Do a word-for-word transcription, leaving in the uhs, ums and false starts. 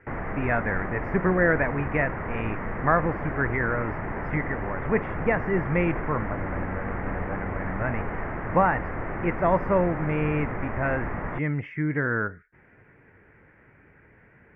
the other. It's super rare that we get a Marvel Superheroes Secret Wars, which, yes, is made for money, money, money, money, money, money, money, but it's also made because Jim Shooter